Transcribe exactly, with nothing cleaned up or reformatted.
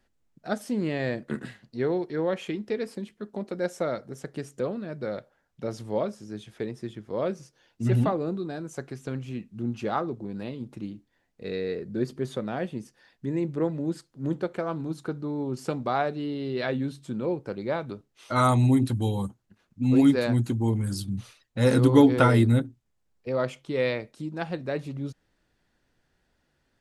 Assim, é, eu, eu achei interessante por conta dessa, dessa questão, né, da, das vozes, as diferenças de vozes. Você Uhum. falando, né, nessa questão de, de um diálogo, né, entre é, dois personagens, me lembrou mus- muito aquela música do Somebody I Used to Know, tá ligado? Ah, muito boa. Pois Muito, é, muito boa mesmo. É, é do eu, Goltai, eu, né? eu acho que é, que na realidade ele